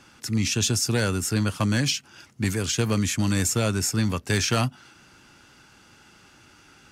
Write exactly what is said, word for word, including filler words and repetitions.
מ-שש עשרה עד עשרים וחמש, בבאר שבע מ-שמונה עשרה עד עשרים ותשע.